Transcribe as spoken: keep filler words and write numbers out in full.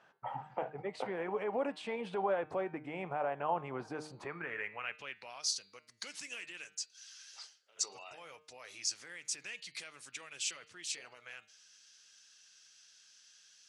It makes me. It, it would have changed the way I played the game had I known he was this intimidating when I played Boston. But good thing I didn't. That's a lie. Boy, oh boy, he's a very. Thank you, Kevin, for joining the show. I appreciate it, my man.